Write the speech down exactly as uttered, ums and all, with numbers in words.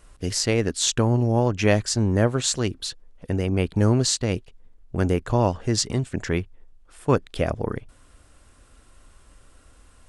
They say that Stonewall Jackson never sleeps, and they make no mistake when they call his infantry foot cavalry.